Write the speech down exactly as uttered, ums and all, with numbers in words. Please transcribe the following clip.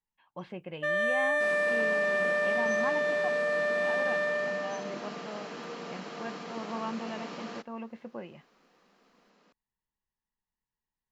O se creía que eran malas personas, la verdad, andaban de puerto en puerto robándole a la gente todo lo que se podía.